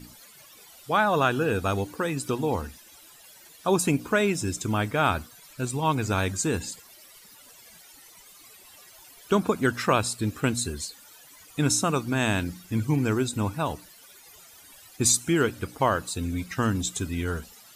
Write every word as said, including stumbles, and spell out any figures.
While I live, I will praise the Lord. I will sing praises to my God as long as I exist. Don't put your trust in princes, in a son of man in whom there is no help. His spirit departs and returns to the earth.